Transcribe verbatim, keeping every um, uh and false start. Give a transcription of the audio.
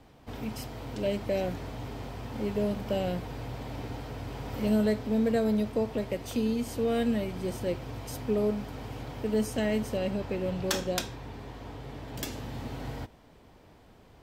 It's like a, you don't, uh, you know, like remember that when you cook like a cheese one, it just like explode to the side. So I hope I don't do that.